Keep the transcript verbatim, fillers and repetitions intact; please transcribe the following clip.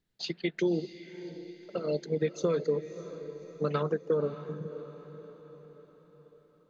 চিকি two তুমি দেখছো হয়তো, বা নাও দেখতে পারো।